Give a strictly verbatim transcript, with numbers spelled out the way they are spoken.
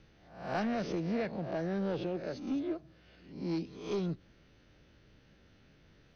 Van a seguir acompañando al señor Castillo y en